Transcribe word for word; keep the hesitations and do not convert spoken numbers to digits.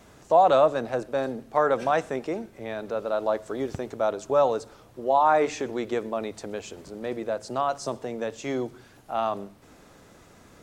thought of and has been part of my thinking, and uh, that I'd like for you to think about as well, is why should we give money to missions? And maybe that's not something that you um,